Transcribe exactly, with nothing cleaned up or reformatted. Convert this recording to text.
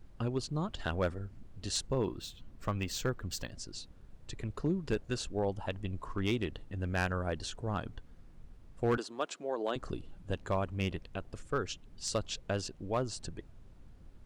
I was not, however, disposed, from these circumstances, to conclude that this world had been created in the manner I described, for it is much more likely that God made it at the first such as it was to be.